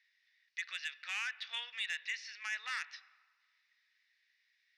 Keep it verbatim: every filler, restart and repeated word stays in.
Because if God told me that this is my lot,